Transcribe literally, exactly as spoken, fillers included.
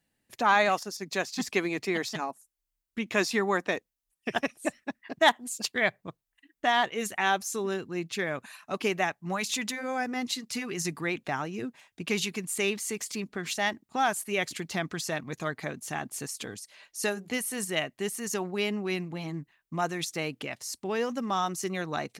I also suggest just giving it to yourself because you're worth it. that's, that's true. That is absolutely true. Okay, that Moisture Duo I mentioned too is a great value because you can save sixteen percent plus the extra ten percent with our code Sad Sisters. So this is it. This is a win-win-win Mother's Day gift. Spoil the moms in your life